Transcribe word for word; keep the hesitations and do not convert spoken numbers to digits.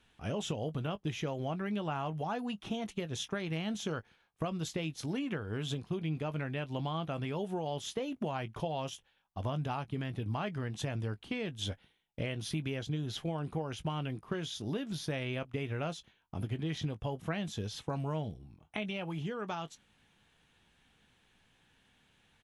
I also opened up the show wondering aloud why we can't get a straight answer from the state's leaders, including Governor Ned Lamont, on the overall statewide cost of undocumented migrants and their kids. And C B S News foreign correspondent Chris Livesay updated us on the condition of Pope Francis from Rome. And yeah, we hear about